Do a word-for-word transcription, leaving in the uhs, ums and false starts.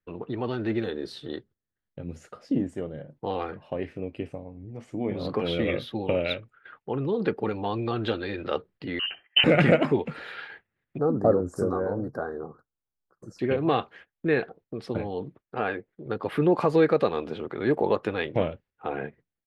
いまだにできないですし、いや、難しいですよね。はい。配布の計算、みんなすごいなって難しい、思いながら。そうなんですよ。はい。あれ、なんでこれマンガンじゃねえんだっていう、結構、なんで4あるんですよつなのみね。たいな。違い、確かに。まあ、ね、そはい。の、はい、なんか負の数え方なんでしょうけど、よくわかってないんで、はい。はい。